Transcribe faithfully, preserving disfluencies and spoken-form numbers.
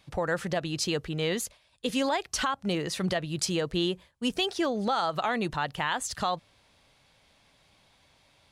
reporter for W T O P News. If you like top news from W T O P, we think you'll love our new podcast called